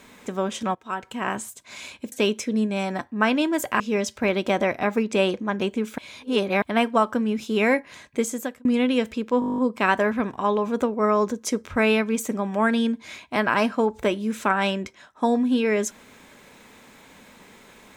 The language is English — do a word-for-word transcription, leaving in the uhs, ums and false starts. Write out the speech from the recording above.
devotional podcast. If you're tuning in, my name is Abby. Here is Pray Together every day, Monday through Friday, and I welcome you here. This is a community of people who gather from all over the world to pray every single morning, and I hope that you find home here as well.